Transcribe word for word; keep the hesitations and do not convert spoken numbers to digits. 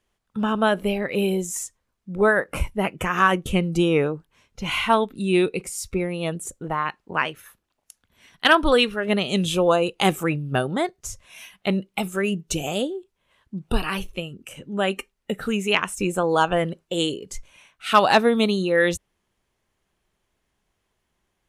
Mama, there is work that God can do to help you experience that life. I don't believe we're going to enjoy every moment and every day, but I think, like Ecclesiastes eleven eight, however many years